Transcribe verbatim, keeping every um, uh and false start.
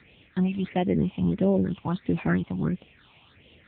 And if you said anything, you don't want to hurry the word.